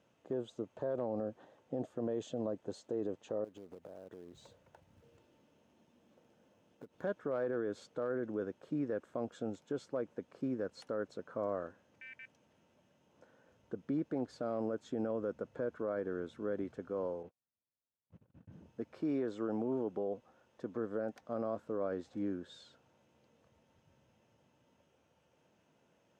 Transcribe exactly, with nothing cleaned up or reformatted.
gives the pet owner information like the state of charge of the batteries. The Pet Rider is started with a key that functions just like the key that starts a car. The beeping sound lets you know that the Pet Rider is ready to go. The key is removable to prevent unauthorized use.